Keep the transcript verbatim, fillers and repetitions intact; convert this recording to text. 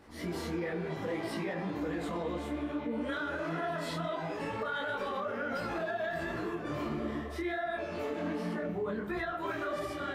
Si siempre y siempre sos una razón para volver, siempre se vuelve a Buenos Aires.